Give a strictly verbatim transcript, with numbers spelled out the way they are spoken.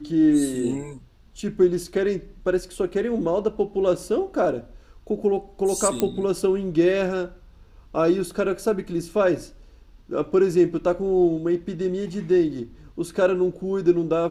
Que, Sim. tipo, eles querem, parece que só querem o mal da população, cara. Co- colo- Colocar a Sim. população em guerra. Aí os caras, sabe o que eles fazem? Ah, por exemplo, tá com uma epidemia de dengue. Os caras não cuidam, não dá